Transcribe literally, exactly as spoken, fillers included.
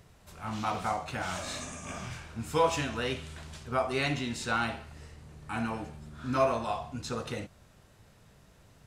I'm mad about cars. Unfortunately, about the engine side, I know not a lot until I came